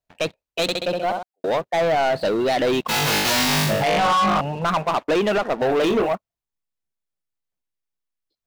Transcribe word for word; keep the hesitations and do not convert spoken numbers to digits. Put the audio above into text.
cái cái cái, cái kết của cái uh, sự ra đi của mình thấy nó nó không có hợp lý, nó rất là vô lý luôn á.